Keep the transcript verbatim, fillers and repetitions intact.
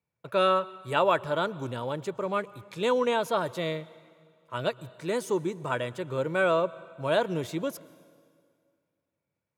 ताका ह्या वाठारांत गुन्यांवाचें प्रमाण इतलें उणें आसा हाचें. हांगां इतलें सोबीत भाड्याचें घर मेळप म्हळ्यार नशीबच.